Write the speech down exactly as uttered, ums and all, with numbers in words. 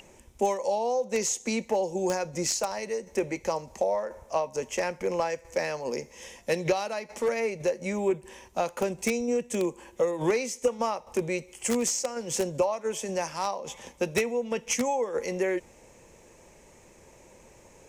for all these people who have decided to become part of the Champion Life family. And God, I pray that you would uh, continue to uh, raise them up to be true sons and daughters in the house, that they will mature in their